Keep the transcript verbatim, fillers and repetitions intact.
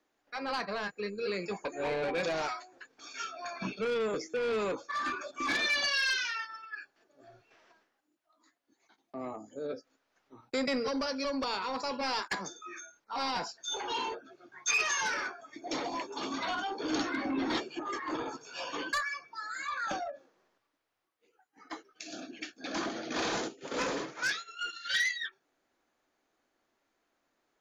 kan lah kelah keliling-keliling cepet eh beda terus terus ah terus Tintin lomba lagi lomba awas apa awas